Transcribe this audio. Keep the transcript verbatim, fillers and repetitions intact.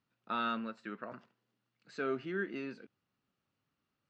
Um, let's do a problem. So here is